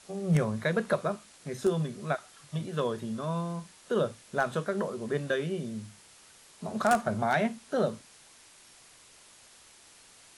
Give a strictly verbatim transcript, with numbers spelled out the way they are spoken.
cũng nhiều cái bất cập lắm. Ngày xưa mình cũng làm Mỹ rồi thì nó tức là làm cho các đội của bên đấy thì nó cũng khá là thoải mái ấy. Tức là